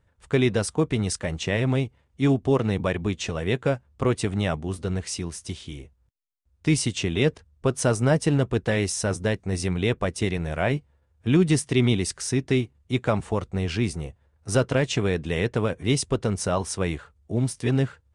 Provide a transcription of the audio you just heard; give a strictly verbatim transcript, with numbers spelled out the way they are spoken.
в калейдоскопе нескончаемой и упорной борьбы человека против необузданных сил стихии. Тысячи лет, подсознательно пытаясь создать на земле потерянный рай, люди стремились к сытой и комфортной жизни, затрачивая для этого весь потенциал своих умственных